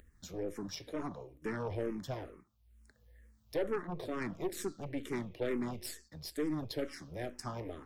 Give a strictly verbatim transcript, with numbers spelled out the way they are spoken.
were all from Chicago, their hometown. Devert and Klein instantly became playmates and stayed in touch from that time on.